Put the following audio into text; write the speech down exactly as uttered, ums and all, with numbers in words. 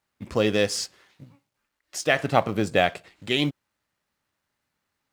play this, stack the top of his deck, game